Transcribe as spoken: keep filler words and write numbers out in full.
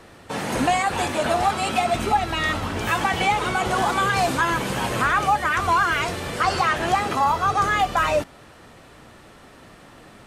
แมวติดอยู่ตรงนี้แกไปช่วยมาเอามาเลี้ยงเอามาดูเอามาให้มาหาหมดหาหมอหายใครอยากเลี้ยงขอเขาก็ให้ไป